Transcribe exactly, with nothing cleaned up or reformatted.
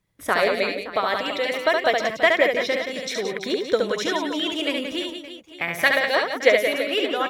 Side में party dress पर पचहत्तर प्रतिशत की छूट की तो मुझे उम्मीद ही नहीं थी। ऐसा लगा जैसे मेरी